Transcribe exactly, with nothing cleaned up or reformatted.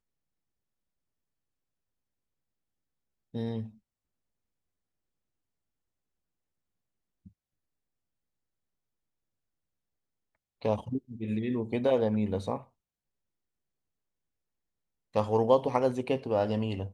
مم. كخروج بالليل وكده جميلة صح؟ كخروجات وحاجات زي كده تبقى جميلة.